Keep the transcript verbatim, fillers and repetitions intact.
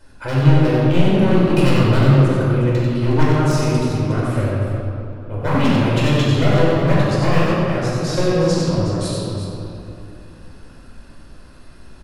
I know that anybody who became a member of the community you will not cease to be my friend. A warrior might change his level or melt his heart, as the same is upon our souls.